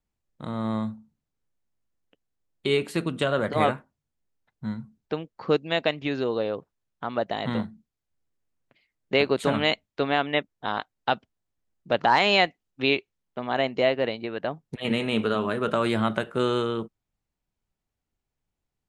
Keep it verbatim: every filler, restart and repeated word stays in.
अ, एक से कुछ ज्यादा तुम बैठेगा। अब हम्म। तुम खुद में कंफ्यूज हो गए हो, हम बताएं तो। हम्म। देखो अच्छा। तुमने तुम्हें हमने हाँ, अब बताएं या वे तुम्हारा इंतजार करें, जी बताओ। नहीं नहीं नहीं, बताओ भाई बताओ, यहाँ तक